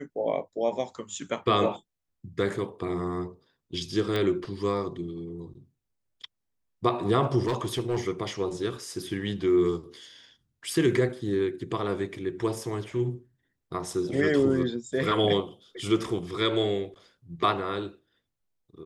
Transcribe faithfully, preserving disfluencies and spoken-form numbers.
pour, pour avoir comme super Ben, pouvoir? d'accord, ben, je dirais le pouvoir de... Bah, il y a un pouvoir que sûrement je vais pas choisir, c'est celui de... Tu sais, le gars qui, euh, qui parle avec les poissons et tout. Ah, c'est- je le Oui, oui, oui, trouve je sais. vraiment, je le trouve vraiment banal.